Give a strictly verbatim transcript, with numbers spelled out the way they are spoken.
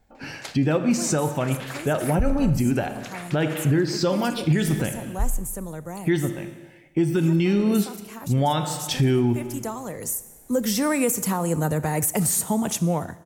Dude, that would be so funny. That why don't we do that? Like, there's so much. Here's the thing. Here's the thing. Is the news wants to fifty dollars, luxurious Italian leather bags, and so much more.